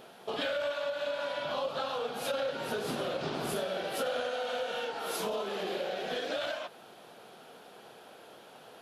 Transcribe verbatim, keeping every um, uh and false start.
Oddałem serce swe, serce swoje.